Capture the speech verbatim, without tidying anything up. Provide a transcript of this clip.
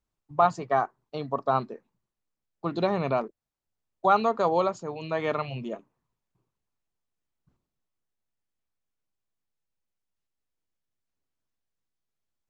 Básica e importante. Cultura general. ¿Cuándo acabó la Segunda Guerra Mundial?